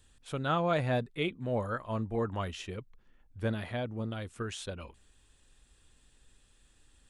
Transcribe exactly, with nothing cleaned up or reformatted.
So now I had eight more on board my ship than I had when I first set out.